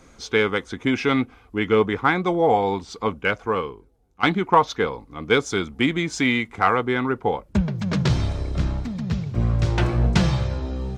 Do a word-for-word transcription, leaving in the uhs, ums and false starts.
stay of execution, we go behind the walls of death row. I'm Hugh Crossgill, and this is B B C Caribbean Report.